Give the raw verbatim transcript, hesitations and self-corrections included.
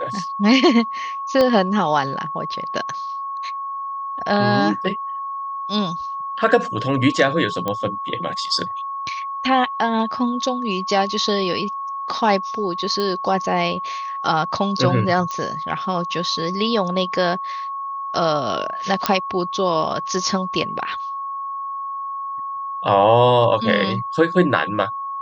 是很好玩啦，我觉得。呃，嗯，诶，嗯，它跟普通瑜伽会有什么分别吗？其实，它呃，空中瑜伽就是有一块布，就是挂在呃空中这嗯哼，样子，然后就是利用那个呃那块布做支撑点吧。哦，OK，嗯。会会难吗？